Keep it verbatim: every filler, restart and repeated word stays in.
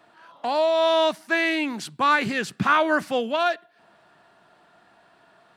All things by His powerful what?